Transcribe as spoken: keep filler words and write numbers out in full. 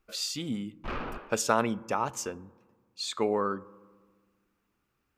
C, Hassani Dotson scored